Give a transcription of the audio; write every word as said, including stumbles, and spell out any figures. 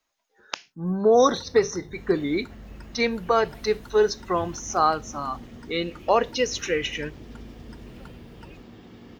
More specifically, timba differs from salsa in orchestration.